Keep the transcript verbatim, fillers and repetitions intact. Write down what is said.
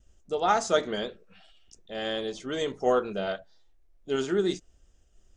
the last segment, and it's really important that there's really